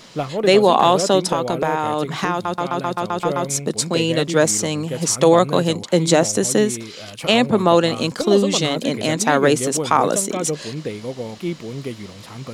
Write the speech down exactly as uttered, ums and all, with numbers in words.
They will also talk about how to between addressing historical injustices and promoting inclusion in anti-racist policies.